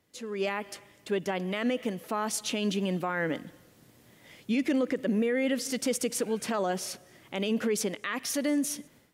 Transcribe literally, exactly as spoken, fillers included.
to react to a dynamic and fast-changing environment. You can look at the myriad of statistics that will tell us an increase in accidents